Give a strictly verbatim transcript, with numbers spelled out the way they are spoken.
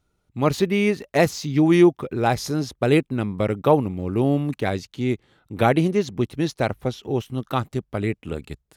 Mercedes S U V یُک licence plate number گوٚو نہٕ معلوم کیٛازِ کہِ گاڑِ ہٕنٛدِس بٕتھمِس طرفس اوس نہٕ کانٛہہ تہِ پلیٹ لٲگِتھ۔